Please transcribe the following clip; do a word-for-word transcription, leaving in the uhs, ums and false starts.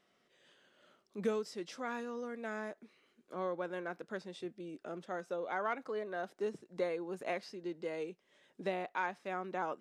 go to trial or not, or whether or not the person should be um, charged. So ironically enough, this day was actually the day that I found out